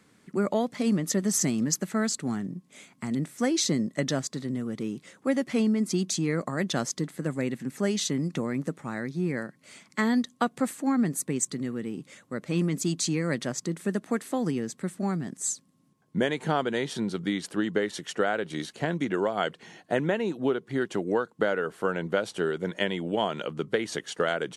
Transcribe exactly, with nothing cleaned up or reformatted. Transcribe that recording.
where all payments are the same as the first one, an inflation-adjusted annuity, where the payments each year are adjusted for the rate of inflation during the prior year, and a performance-based annuity, where payments each year are adjusted for the portfolio's performance. Many combinations of these three basic strategies can be derived, and many would appear to work better for an investor than any one of the basic strategies.